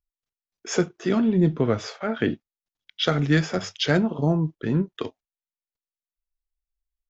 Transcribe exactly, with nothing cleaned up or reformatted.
Sed tion li ne povas fari, ĉar li estas ĉenrompinto.